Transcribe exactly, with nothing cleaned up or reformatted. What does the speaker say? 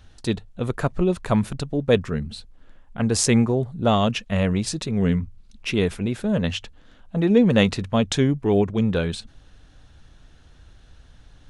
of a couple of comfortable bedrooms, and a single, large, airy sitting room, cheerfully furnished, and illuminated by two broad windows.